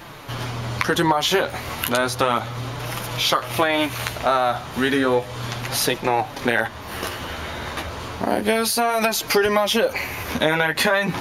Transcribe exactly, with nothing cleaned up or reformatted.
pretty much it. That's the shark plane uh, radio signal there. Alright guys, uh, that's pretty much it. And I kind